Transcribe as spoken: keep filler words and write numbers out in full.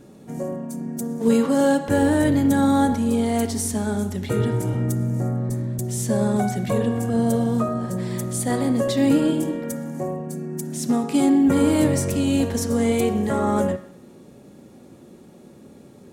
We were burning on the edge of something beautiful, something beautiful, selling a dream. Smoking mirrors keep us waiting on a